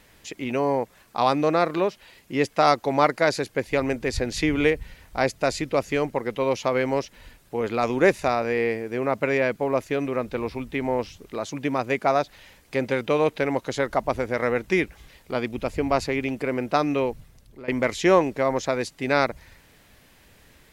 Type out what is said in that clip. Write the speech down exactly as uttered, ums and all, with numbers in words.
y no abandonarlos, y esta comarca es especialmente sensible a esta situación porque todos sabemos pues la dureza de, de una pérdida de población durante los últimos, las últimas décadas, que entre todos tenemos que ser capaces de revertir. La Diputación va a seguir incrementando la inversión que vamos a destinar